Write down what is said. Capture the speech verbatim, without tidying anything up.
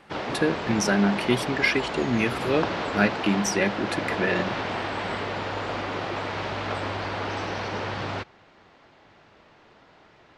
in seiner Kirchengeschichte mehrere, weitgehend sehr gute Quellen.